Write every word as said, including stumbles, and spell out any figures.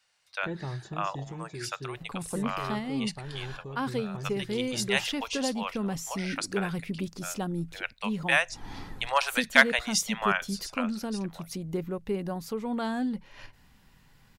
у многих сотрудников есть какие-то a réitéré le chef de la diplomatie de la République islamique Iran. C'était les principaux titres que nous allons tout de suite développer dans ce journal.